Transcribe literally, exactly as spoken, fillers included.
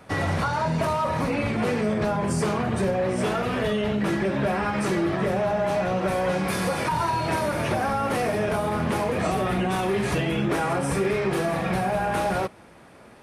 I thought we'd meet on someday, someday we get back together. But I never counted on how we sing, how we sing. Now I see we'll never.